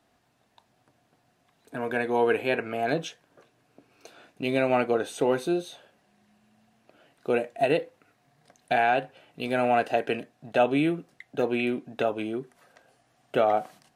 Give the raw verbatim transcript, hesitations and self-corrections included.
And we're going to go over to here to manage. You're going to want to go to sources, go to edit, add, and you're going to want to type in w w w dot